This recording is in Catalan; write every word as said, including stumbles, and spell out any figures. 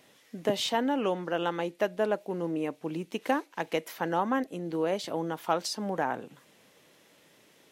Deixant a l'ombra la meitat de l'economia política, aquest fenomen indueix a una falsa moral.